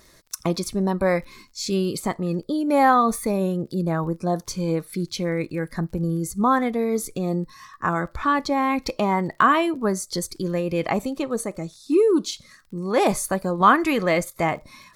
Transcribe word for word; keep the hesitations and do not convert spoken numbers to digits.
I just remember she sent me an email saying, you know, we'd love to feature your company's monitors in our project. And I was just elated. I think it was like a huge list, like a laundry list that